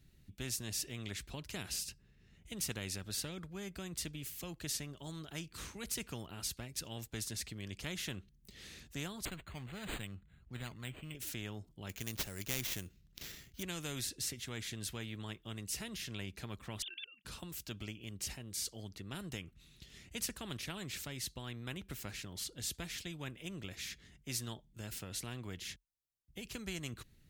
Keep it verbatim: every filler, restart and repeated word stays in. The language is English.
Business English podcast. In today's episode, we're going to be focusing on a critical aspect of business communication, the art of conversing without making it feel like an interrogation. You know those situations where you might unintentionally come across comfortably intense or demanding. It's a common challenge faced by many professionals, especially when English is not their first language. It can be an incredible